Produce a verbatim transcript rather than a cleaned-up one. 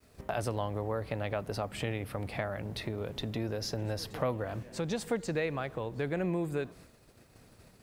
As a longer work, and I got this opportunity from Karen to, uh, to do this in this program. So just for today, Michael, they're going to move the